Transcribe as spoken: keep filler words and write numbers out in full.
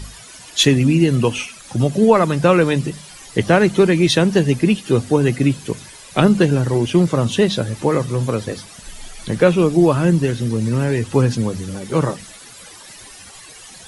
se divide en dos. Como Cuba, lamentablemente, está la historia que dice antes de Cristo, después de Cristo, antes de la Revolución Francesa, después de la Revolución Francesa. En el caso de Cuba, antes del cincuenta y nueve, después del cincuenta y nueve. Qué horror.